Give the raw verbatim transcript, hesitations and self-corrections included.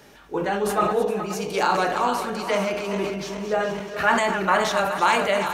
Und dann muss man gucken, wie sieht die Arbeit aus von Dieter Hecking mit den Spielern. Kann er die Mannschaft weiterhin